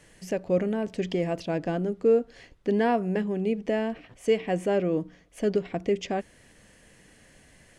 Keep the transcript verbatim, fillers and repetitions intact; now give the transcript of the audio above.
Vîrusa koronal Tirkiyeyê hat ragihandin ku di nav meh û nîv de sê hezar û sed û heftê û çar